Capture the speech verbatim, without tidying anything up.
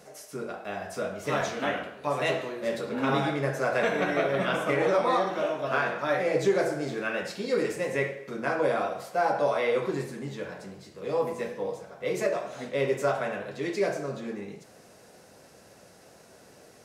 ツアー、ツアー見せられないわけですね。ちょっと神気味なツアータイムになりますけれども、じゅうがつにじゅうしちにち金曜日ですね、ゼップ名古屋スタート、翌日にじゅうはちにち土曜日、ゼップ大阪ベイサイド、でツアーファイナルがじゅういちがつのじゅうににち。